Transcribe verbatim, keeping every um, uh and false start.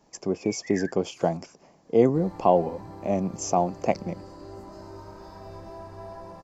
with his physical strength, aerial power, and sound technique.